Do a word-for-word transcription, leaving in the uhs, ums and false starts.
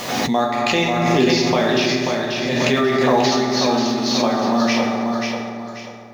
Mark King is Fire Chief, and Gary Carlson is Fire Marshal.